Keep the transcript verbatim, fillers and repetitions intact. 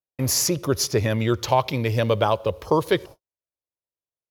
secrets to him. You're talking to him about the perfect